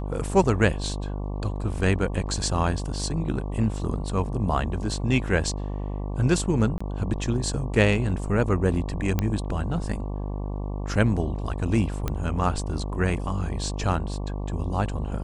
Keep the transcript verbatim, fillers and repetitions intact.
For the rest, Doctor Weber exercised a singular influence over the mind of this negress, and this woman, habitually so gay and forever ready to be amused by nothing, trembled like a leaf when her master's grey eyes chanced to alight on her.